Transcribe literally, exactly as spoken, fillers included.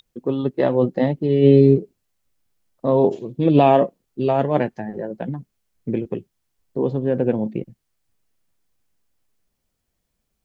बिल्कुल क्या बोलते हैं कि अ, उसमें लार लार्वा रहता है ज्यादातर ना। बिल्कुल। तो वो सबसे ज्यादा गर्म होती है।